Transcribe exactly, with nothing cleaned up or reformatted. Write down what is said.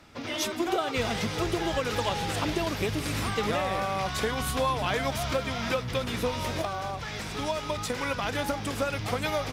십 분도 아니에요. 한 육 분 정도 걸렸던 것 같은데 삼 대 영으로 계속 이기기 때문에. 야, 제우스와 와이웍스까지 울렸던 이 선수가 또 한 번 재물의 마녀삼총사를 겨냥하고